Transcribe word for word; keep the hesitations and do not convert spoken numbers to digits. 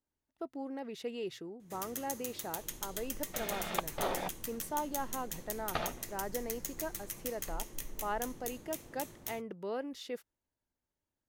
महत्त्वपूर्णविषयेषु बाङ्ग्लादेशात् अवैधप्रवासिनः, हिंसायाः घटनाः, राजनैतिक अस्थिरता, पारम्परिक कट् एण्ड् बर्न् शिफ्ट्